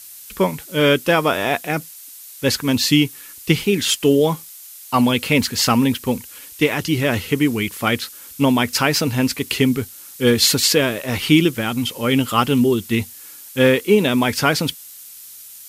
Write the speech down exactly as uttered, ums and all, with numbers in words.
punkt, øh, der var, er, er, hvad skal man sige, det helt store amerikanske samlingspunkt, det er de her heavyweight fights. Når Mike Tyson han skal kæmpe, øh, så ser, er hele verdens øjne rettet mod det. Øh, en af Mike Tysons